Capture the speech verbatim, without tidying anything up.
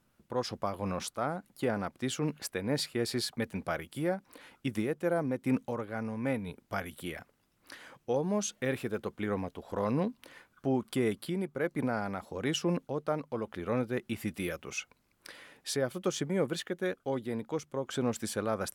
Πρόσωπα γνωστά και αναπτύσσουν στενές σχέσεις με την παροικία, ιδιαίτερα με την οργανωμένη παροικία. Όμως έρχεται το πλήρωμα του χρόνου που και εκείνοι πρέπει να αναχωρήσουν όταν ολοκληρώνεται η θητεία τους. Σε αυτό το σημείο βρίσκεται ο Γενικός Πρόξενος της Ελλάδας